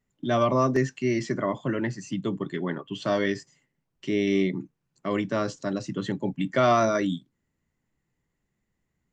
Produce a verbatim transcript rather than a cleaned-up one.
La verdad es que ese trabajo lo necesito porque, bueno, tú sabes que ahorita está la situación complicada y